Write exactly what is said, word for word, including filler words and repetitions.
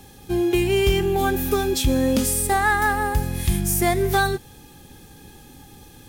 đi muôn phương trời xa, xen vắng